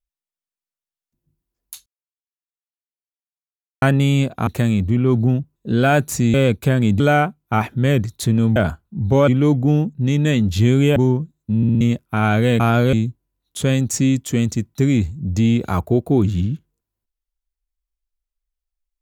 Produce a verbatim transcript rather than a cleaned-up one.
a ní akẹrìndínlógún láti ẹ̀kẹrìndínlá Ahmed Tinubu bọ́ọ̀lógún ní Nàìjíríà gbogbo ní ààrẹ ààrẹ twenty twenty-three di àkókò yìí.